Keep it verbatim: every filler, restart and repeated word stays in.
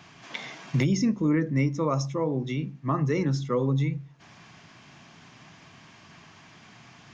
These included natal astrology, mundane astrology,